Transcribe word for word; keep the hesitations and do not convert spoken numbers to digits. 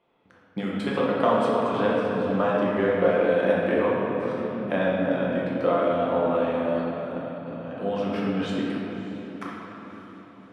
nieuw Twitter-account is opgezet. Dat is een meid die werkt bij de N P O. En uh, die doet daar allerlei uh, uh, onderzoeksjournalistiek.